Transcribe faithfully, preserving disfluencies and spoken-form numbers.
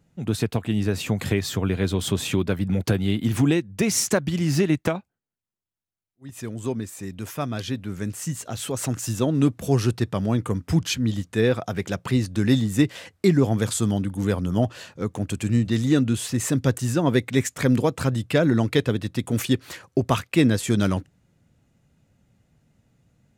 de cette organisation créée sur les réseaux sociaux, David Montagnier. Il voulait déstabiliser l'État ? Oui, ces onze hommes et ces deux femmes âgées de vingt-six à soixante-six ans ne projetaient pas moins qu'un putsch militaire avec la prise de l'Élysée et le renversement du gouvernement. Euh, compte tenu des liens de ces sympathisants avec l'extrême droite radicale, l'enquête avait été confiée au parquet national